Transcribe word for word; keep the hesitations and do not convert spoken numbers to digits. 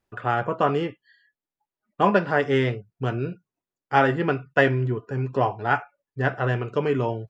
คลายเพราะตอนนี้น้องแตงไทยเองเหมือนอะไรที่มันเต็มอยู่เต็มกล่องแล้วยัดอะไรมันก็ไม่ลง